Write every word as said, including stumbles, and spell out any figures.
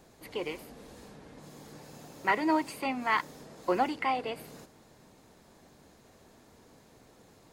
付けです。丸ノ内線はお乗り換えです。